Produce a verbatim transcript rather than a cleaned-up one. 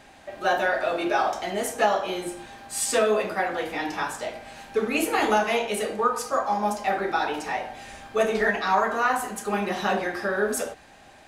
leather Obi belt, and this belt is so incredibly fantastic. The reason I love it is it works for almost every body type. Whether you're an hourglass, it's going to hug your curves.